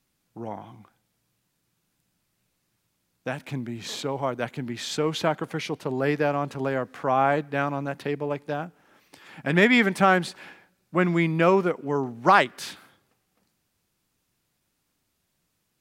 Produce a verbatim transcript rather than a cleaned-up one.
wrong. That can be so hard. That can be so sacrificial to lay that on, to lay our pride down on that table like that. And maybe even times when we know that we're right,